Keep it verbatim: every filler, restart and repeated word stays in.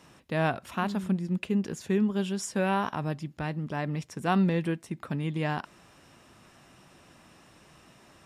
Der Vater mhm. von diesem Kind ist Filmregisseur, aber die beiden bleiben nicht zusammen. Mildred zieht Cornelia